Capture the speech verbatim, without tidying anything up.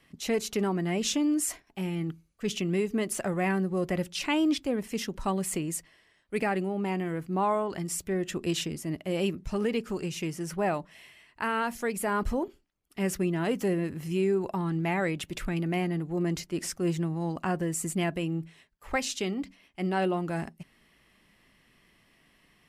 church denominations and Christian movements around the world that have changed their official policies regarding all manner of moral and spiritual issues and even political issues as well. Uh, for example, as we know, the view on marriage between a man and a woman to the exclusion of all others is now being questioned and no longer